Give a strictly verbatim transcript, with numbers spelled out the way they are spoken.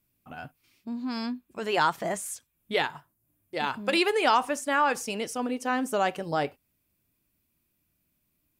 Mm-hmm. Or The Office. Yeah. Yeah. Mm-hmm. But even The Office now, I've seen it so many times that I can like